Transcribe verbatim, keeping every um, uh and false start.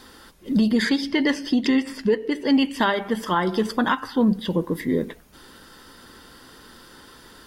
Die Geschichte des Titels wird bis in die Zeit des Reiches von Aksum zurückgeführt.